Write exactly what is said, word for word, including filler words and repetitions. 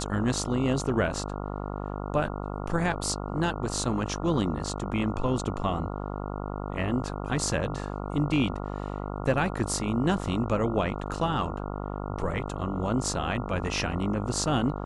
just earnestly as the rest, but perhaps not with so much willingness to be imposed upon. And I said, indeed, that I could see nothing but a white cloud, bright on one side by the shining of the sun,